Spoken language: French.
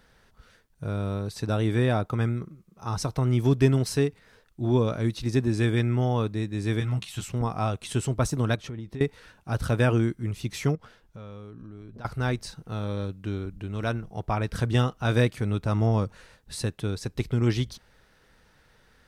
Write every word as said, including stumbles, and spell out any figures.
euh, c'est d'arriver à quand même à un certain niveau dénoncer ou euh, à utiliser des événements, euh, des, des événements qui se sont, à, qui se sont passés dans l'actualité à travers une fiction. Euh, le Dark Knight euh, de, de Nolan en parlait très bien avec notamment euh, cette, cette technologie qui...